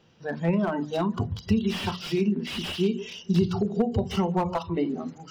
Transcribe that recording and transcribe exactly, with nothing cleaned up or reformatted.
Vous verrez un lien pour télécharger le fichier. Il est trop gros pour que j'envoie par mail.